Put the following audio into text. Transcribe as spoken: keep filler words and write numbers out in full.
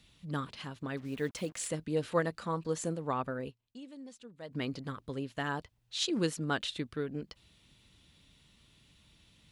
not have my reader take Sepia for an accomplice in the robbery. Even Mister Redmayne did not believe that. She was much too prudent.